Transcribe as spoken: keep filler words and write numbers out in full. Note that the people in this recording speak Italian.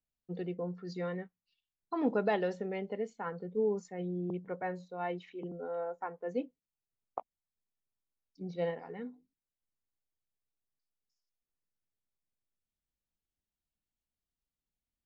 punto di confusione. Comunque, bello, sembra interessante. Tu sei propenso ai film eh, fantasy in generale?